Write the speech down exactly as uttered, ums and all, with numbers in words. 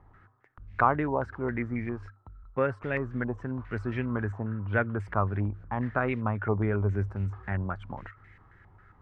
cardiovascular diseases, personalized medicine, precision medicine, drug discovery, antimicrobial resistance, and much more.